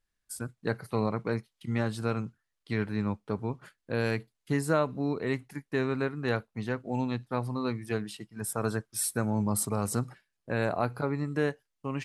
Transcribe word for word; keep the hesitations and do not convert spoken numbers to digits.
Yakıt olarak belki kimyacıların girdiği nokta bu. Ee, keza bu elektrik devrelerini de yakmayacak. Onun etrafını da güzel bir şekilde saracak bir sistem olması lazım. Ee, akabininde